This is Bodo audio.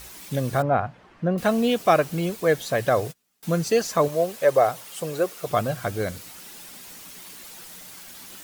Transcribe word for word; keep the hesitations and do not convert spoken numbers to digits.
नोंथाङा नोंथांनि पार्कनि वेबसाइटआव मोनसे सावमुं एबा सुंजोब होफानो हागोन।